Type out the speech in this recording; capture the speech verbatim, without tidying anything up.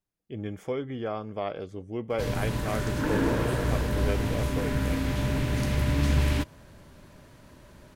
In den Folgejahren war er sowohl bei Eintages- als auch Etappenrennen erfolgreich.